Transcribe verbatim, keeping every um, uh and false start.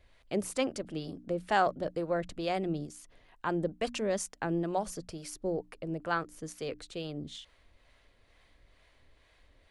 Instinctively, they felt that they were to be enemies, and the bitterest animosity spoke in the glances they exchanged.